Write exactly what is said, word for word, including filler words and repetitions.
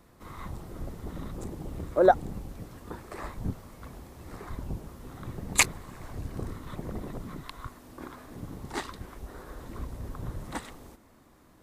Wala.